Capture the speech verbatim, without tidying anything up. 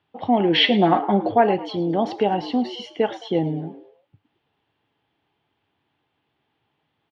Reprend le schéma en croix latine d'inspiration cistercienne.